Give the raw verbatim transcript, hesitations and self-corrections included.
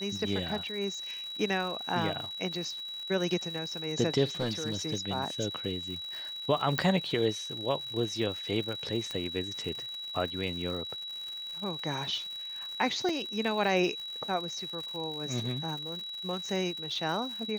these different Yeah. countries, you know, um, Yeah. and just really get to know somebody The instead of just the difference must touristy have been spots. so crazy. Well, I'm kind of curious, what was your favorite place that you visited while you were in Europe? Oh gosh. Actually, you know what I thought was super cool was Mm-hmm. uh, Mont Mont Saint Michel. Have you